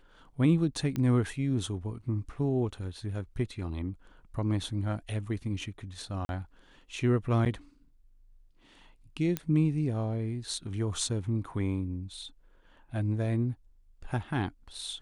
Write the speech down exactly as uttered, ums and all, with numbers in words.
When he would take no refusal, but implored her to have pity on him, promising her everything she could desire, she replied, "Give me the eyes of your seven queens, and then, perhaps,